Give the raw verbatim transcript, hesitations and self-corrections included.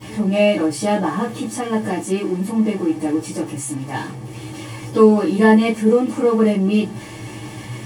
통해 러시아 마하킵찰라까지 운송되고 있다고 지적했습니다. 또 이란의 드론 프로그램 및